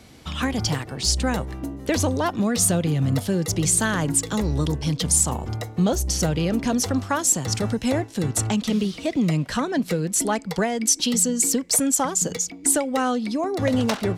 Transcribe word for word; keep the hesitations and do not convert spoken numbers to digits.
heart attack or stroke. There's a lot more sodium in foods besides a little pinch of salt. Most sodium comes from processed or prepared foods and can be hidden in common foods like breads, cheeses, soups, and sauces. So while you're ringing up your